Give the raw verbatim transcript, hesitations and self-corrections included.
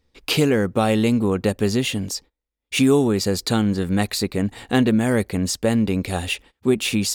Killer bilingual depositions. She always has tons of Mexican and American spending cash, which she